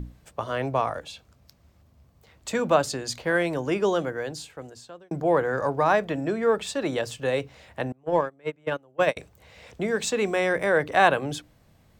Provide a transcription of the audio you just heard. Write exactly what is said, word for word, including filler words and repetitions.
behind bars. Two buses carrying illegal immigrants from the southern border arrived in New York City yesterday, and more may be on the way. New York City Mayor Eric Adams